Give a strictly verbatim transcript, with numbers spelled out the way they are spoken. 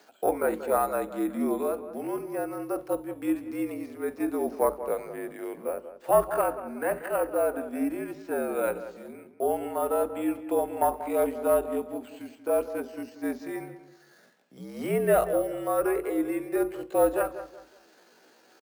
o mekana geliyorlar. Bunun yanında tabii bir din hizmeti de ufaktan veriyorlar. Fakat ne kadar verirse versin, onlara bir ton makyajlar yapıp süslerse süslesin, yine onları elinde tutacak